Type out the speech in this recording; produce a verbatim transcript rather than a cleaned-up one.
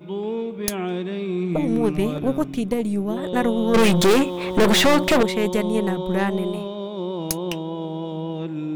umuthi gũgũtinda riũa na rũhuho rũingĩ na gũcoke gũcenjanie na mbura nene.